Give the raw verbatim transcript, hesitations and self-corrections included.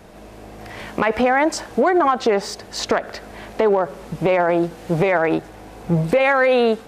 My parents were not just strict, they were very, very, very